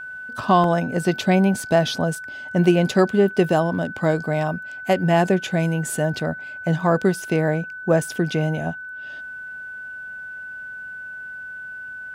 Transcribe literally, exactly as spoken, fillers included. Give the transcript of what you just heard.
Calling is a training specialist in the Interpretive Development Program at Mather Training Center in Harpers Ferry, West Virginia.